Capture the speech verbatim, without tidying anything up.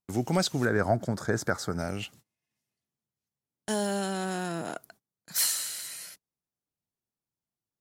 Vous, comment est-ce que vous l'avez rencontré, ce personnage ? euh...